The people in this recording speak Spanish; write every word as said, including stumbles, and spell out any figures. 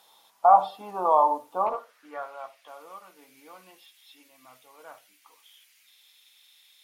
Ha sido autor y adaptador de guiones cinematográficos.